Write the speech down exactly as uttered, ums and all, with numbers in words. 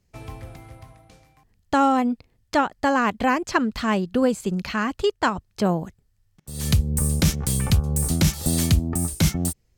ตอนเจาะตลาดร้านชำไทยด้วยสินค้าที่ตอบโจทย์